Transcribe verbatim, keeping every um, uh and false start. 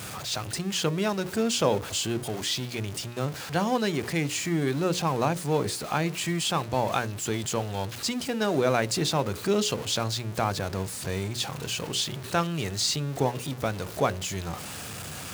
想听什么样的歌手是剖析给你听呢？然后呢，也可以去乐唱 Live Voice 的 I G 上报按追踪哦。今天呢，我要来介绍的歌手，相信大家都非常的熟悉，当年星光一般的冠军啊。